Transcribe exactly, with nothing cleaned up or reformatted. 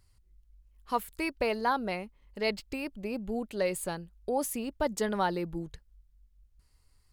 ਹਫ਼ਤੇ ਪਹਿਲਾਂ ਮੈਂ ਰੈਡਟੇਪ ਦੇ ਬੂਟ ਲਏ ਸਨ, ਉਹ ਸੀ ਭੱਜਣ ਵਾਲੇ ਬੂਟ.